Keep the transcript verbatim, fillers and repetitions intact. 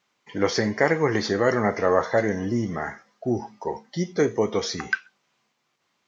Los encargos le llevaron a trabajar en Lima, Cusco, Quito y Potosí.